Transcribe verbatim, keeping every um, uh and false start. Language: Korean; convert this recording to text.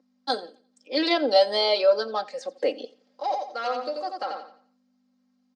일 년 내내 여름만 계속되기. 어? 나랑 똑같다.